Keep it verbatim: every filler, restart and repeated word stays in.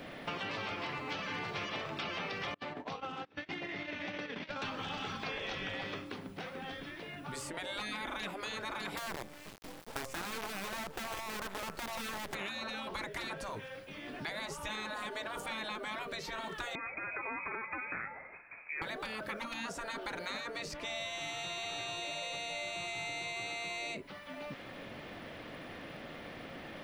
بسم الله الرحمن الرحيم. السلام عليكم ورحمة الله تعالى وبركاته. dhegaystayaal habeen ma fahla meelo bishirogtay waliba ka dhawaasana barnaamijkii